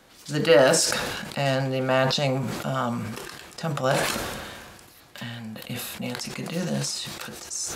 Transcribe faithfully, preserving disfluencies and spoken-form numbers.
the disc and the matching um, template. And if Nancy could do this, she'd put this